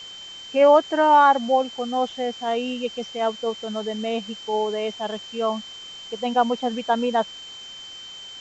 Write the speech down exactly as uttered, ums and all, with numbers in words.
¿Qué otro árbol conoces ahí que sea autóctono de México o de esa región, que tenga muchas vitaminas?